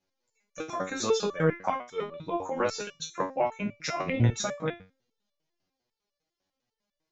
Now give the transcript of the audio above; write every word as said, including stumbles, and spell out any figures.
The park is also very popular with local residents for walking, jogging, and cycling.